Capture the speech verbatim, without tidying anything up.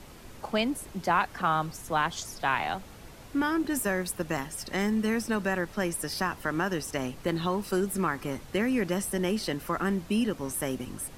Quince.com slash style. Mom deserves the best, and there's no better place to shop for Mother's Day than Whole Foods Market. They're your destination for unbeatable savings.